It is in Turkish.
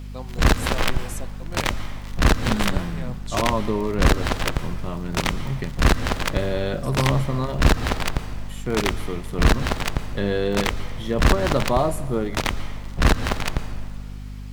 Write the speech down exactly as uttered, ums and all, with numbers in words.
Damla hesabını saklamıyor ya. Aa doğru, evet. Onu tahmin edemedim. Okay. Ee, o zaman sana şöyle bir soru soralım. Ee, Japonya'da bazı bölge